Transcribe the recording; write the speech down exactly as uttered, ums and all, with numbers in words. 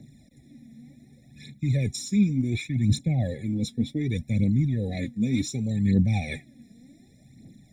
He had seen this shooting star and was persuaded that a meteorite lay somewhere nearby.